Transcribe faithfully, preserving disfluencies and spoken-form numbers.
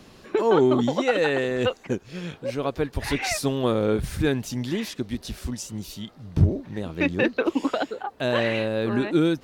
Oh yeah. Je rappelle pour ceux qui sont euh, fluent English que beautiful signifie beau, merveilleux. Voilà. Euh, ouais. Le E